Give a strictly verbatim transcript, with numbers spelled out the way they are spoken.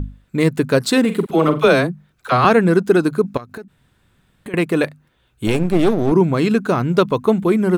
நேத்து கச்சேரிக்கு போனப்ப காரை நிறுத்துறதுக்கு பக்கத்துல இடம் கிடைக்கல, எங்கேயோ ஒரு மைலுக்கு அந்தப் பக்கம் போய் நிறுத்துனோம்.